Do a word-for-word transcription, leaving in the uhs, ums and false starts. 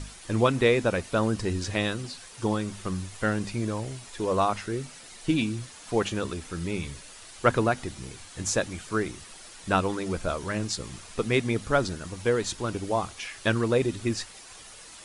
And one day that I fell into his hands, going from Ferentino to Alatri, he, fortunately for me, recollected me and set me free, not only without ransom, but made me a present of a very splendid watch, and related his